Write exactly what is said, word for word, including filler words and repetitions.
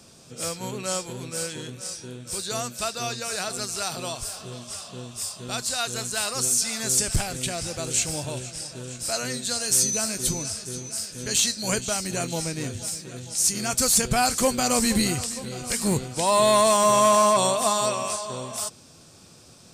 امونه مونه کجا فدایای حضرت زهرا بچه حضرت زهرا سینه سپر کرده برای شماها، برای اینجا رسیدنتون. بشید محب امیرالمومنین، سینه تو سپر کن برای بی بی. بگو وای